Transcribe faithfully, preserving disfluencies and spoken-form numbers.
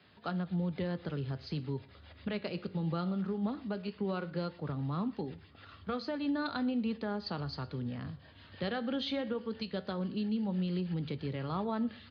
Anak muda terlihat sibuk. Mereka ikut membangun rumah bagi keluarga kurang mampu. Roselina Anindita salah satunya. Dara berusia dua puluh tiga tahun ini memilih menjadi relawan